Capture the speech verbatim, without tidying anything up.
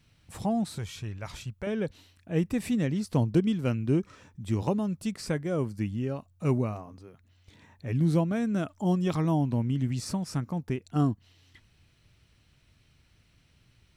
France, chez l'Archipel, a été finaliste en deux mille vingt-deux du Romantic Saga of the Year Awards. Elle nous emmène en Irlande en mille huit cent cinquante et un.